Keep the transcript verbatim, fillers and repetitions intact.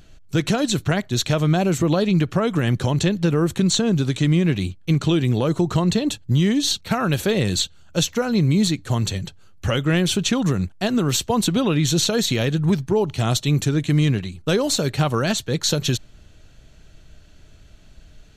The codes of practice cover matters relating to program content that are of concern to the community, including local content, news, current affairs, Australian music content, programs for children, and the responsibilities associated with broadcasting to the community. They also cover aspects such as